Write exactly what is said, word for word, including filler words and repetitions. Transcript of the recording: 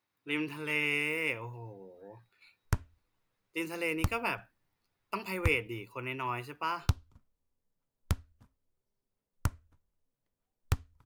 ริมทะเล โอ้โฮ ริมทะเลนี่ก็แบบต้องไพรเวตสิ คนน้อย ๆ ใช่เปล่า?